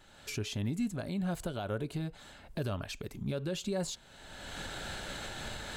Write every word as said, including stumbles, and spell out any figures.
رو شنیدید و این هفته قراره که ادامش بدیم. یادداشتی از